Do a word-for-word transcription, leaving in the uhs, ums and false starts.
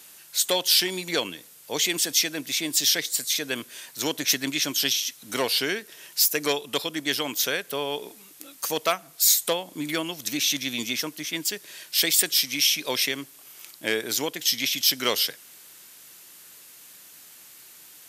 sto trzy miliony osiemset siedem tysięcy sześćset siedem złotych siedemdziesiąt sześć groszy, z tego dochody bieżące to kwota sto milionów dwieście dziewięćdziesiąt tysięcy sześćset trzydzieści osiem złotych trzydzieści trzy grosze.